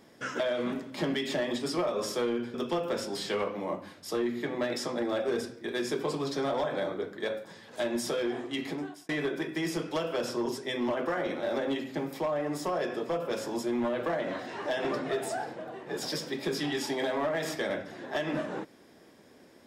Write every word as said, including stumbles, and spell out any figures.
um, can be changed as well, so the blood vessels show up more. So you can make something like this. Is it possible to turn that light down a bit? Yeah. And so you can see that th these are blood vessels in my brain, and then you can fly inside the blood vessels in my brain. And it's, it's just because you're using an M R I scanner. And